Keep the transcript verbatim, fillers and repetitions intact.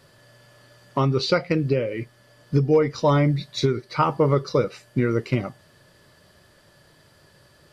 On the second day, the boy climbed to the top of a cliff near the camp.